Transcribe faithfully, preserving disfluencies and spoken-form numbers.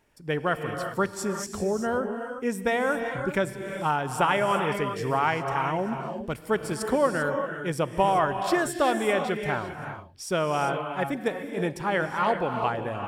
They reference Fritz's Corner is there because uh, Zion is a dry town, but Fritz's Corner is a bar just on the edge of town. So uh, I think that an entire album by them